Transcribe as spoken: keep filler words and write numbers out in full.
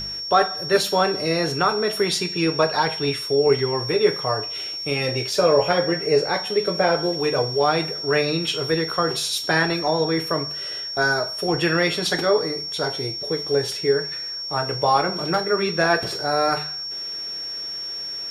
But this one is not meant for your C P U, but actually for your video card. And the Accelero Hybrid is actually compatible with a wide range of video cards spanning all the way from uh, four generations ago. It's actually a quick list here on the bottom. I'm not going to read that. Uh,